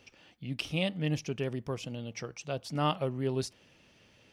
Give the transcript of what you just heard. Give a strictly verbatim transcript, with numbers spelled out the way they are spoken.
You can't minister to every person in the church. That's not a realistic.